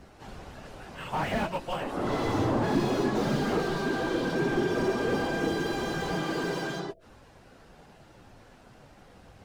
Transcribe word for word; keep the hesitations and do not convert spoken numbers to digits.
I have a plan.